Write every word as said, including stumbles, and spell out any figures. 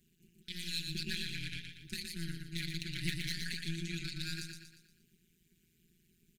Thanks for, you know, making my hit market.